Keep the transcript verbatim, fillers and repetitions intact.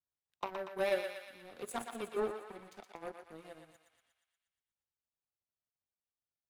our way. You know, it's not going to go according to our plans.